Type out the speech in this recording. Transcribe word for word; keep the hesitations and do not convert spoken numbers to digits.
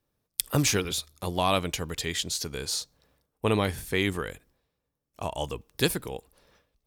I'm sure there's a lot of interpretations to this. One of my favorite, uh, although difficult,